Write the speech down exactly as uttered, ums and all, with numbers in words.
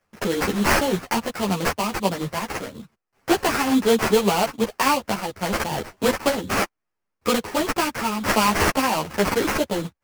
Good to be safe, ethical, and responsible manufacturing. Get the high-end goods you'll love without the high price tag with Quince. Go to quince dot com slash style for free shipping